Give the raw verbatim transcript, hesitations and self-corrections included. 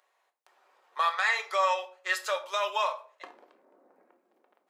My main goal is to blow up.